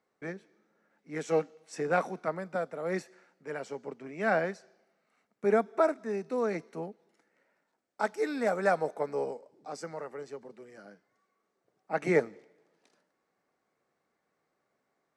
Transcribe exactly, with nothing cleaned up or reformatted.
y eso se da justamente a través de las oportunidades. Pero aparte de todo esto, ¿a quién le hablamos cuando hacemos referencia a oportunidades? ¿A quién?